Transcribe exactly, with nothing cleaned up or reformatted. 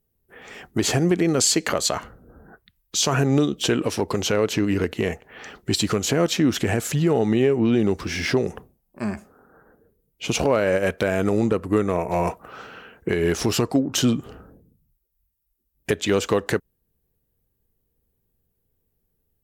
Hvis han vil ind og sikre sig, så er han nødt til at få konservative i regering. Hvis de konservative skal have fire år mere ude i en opposition, mm. så tror jeg, at der er nogen, der begynder at øh, få så god tid, at de også godt kan